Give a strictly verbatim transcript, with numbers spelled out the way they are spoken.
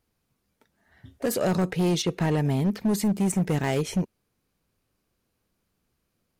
Das Europäische Parlament muss in diesen Bereichen